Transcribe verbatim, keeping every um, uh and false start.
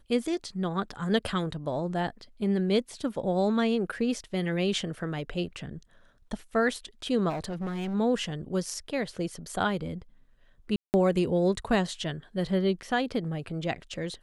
Is it not unaccountable that, in the midst of all my increased veneration for my patron, the first tumult of my emotion was scarcely subsided, before the old question that had excited my conjectures